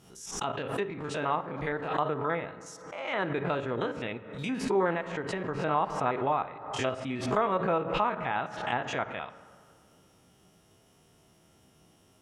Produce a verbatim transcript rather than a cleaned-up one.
up to fifty percent off compared to other brands. And because you're listening, you score an extra ten percent off site-wide. Just use promo code podcast at checkout.